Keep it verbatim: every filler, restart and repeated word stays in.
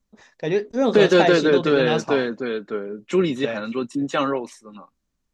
感觉任何菜系都得跟它炒。对对对对对对，猪里脊还能做京酱肉丝呢。